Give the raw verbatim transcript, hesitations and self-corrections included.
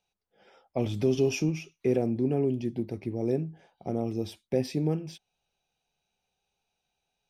Els dos ossos eren d'una longitud equivalent en els espècimens.